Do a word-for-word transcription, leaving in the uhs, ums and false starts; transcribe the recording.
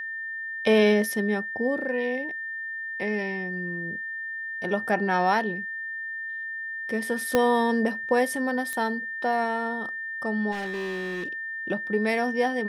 Eh, se me ocurre en, en los carnavales, que esos son después de Semana Santa, como el- los primeros días de